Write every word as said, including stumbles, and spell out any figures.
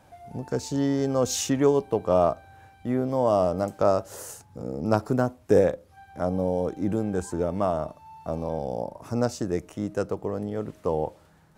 昔の資料とかいうのはなんかなくなってあのいるんですが、まああの話で聞いたところによると、